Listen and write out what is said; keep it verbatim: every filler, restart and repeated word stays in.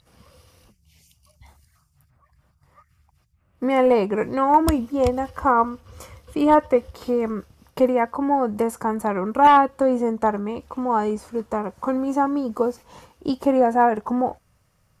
Me alegro. No, muy bien acá. Fíjate que quería como descansar un rato y sentarme como a disfrutar con mis amigos y quería saber cómo